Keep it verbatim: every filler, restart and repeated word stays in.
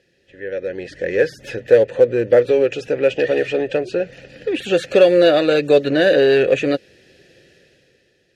Właściwie Rada Miejska jest. Te obchody bardzo uroczyste w Lesznie, panie przewodniczący? Myślę, że skromne, ale godne. osiemnastego